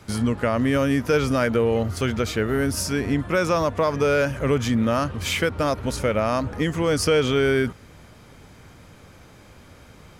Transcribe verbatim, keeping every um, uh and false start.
z wnukami, oni też znajdą coś dla siebie, więc impreza naprawdę rodzinna, świetna atmosfera, influencerzy.